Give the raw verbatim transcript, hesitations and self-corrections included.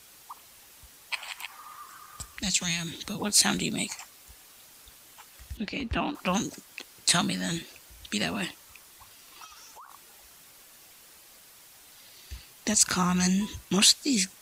That's Ram, but what sound do you make? Okay, don't, don't tell me then. Be that way. That's common. Most of these